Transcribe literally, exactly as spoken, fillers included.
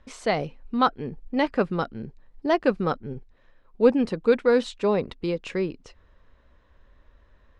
Say, mutton, neck of mutton, leg of mutton. Wouldn't a good roast joint be a treat?